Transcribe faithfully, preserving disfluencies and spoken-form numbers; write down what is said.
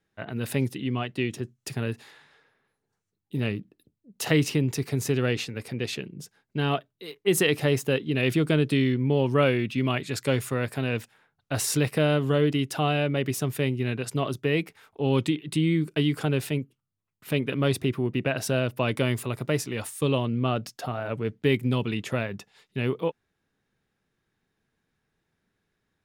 and the things that you might do to to kind of, you know, take into consideration the conditions. Now, is it a case that, you know, if you're going to do more road, you might just go for a kind of a slicker roady tire, maybe something, you know, that's not as big? Or do do you are you kind of think think that most people would be better served by going for like a basically a full on mud tire with big knobbly tread, you know? Or,